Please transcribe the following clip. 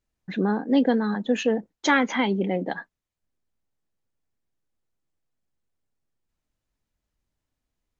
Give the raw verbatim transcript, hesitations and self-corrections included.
什么那个呢？就是榨菜一类的。